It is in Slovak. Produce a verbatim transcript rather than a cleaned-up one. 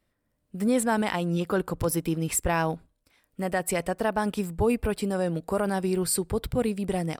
Dnes máme aj niekoľko pozitívnych správ. Nadácia Tatrabanky v boji proti novému koronavírusu podporí vybrané